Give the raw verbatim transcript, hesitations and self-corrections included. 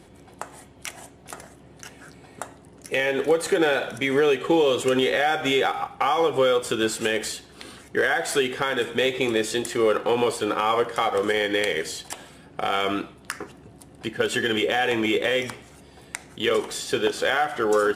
And what's going to be really cool is when you add the olive oil to this mix, you're actually kind of making this into an almost an avocado mayonnaise, um, because you're going to be adding the egg yolks to this afterwards.